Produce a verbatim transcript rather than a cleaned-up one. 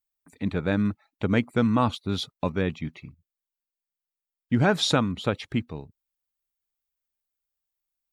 into them to make them masters of their duty. You have some such people.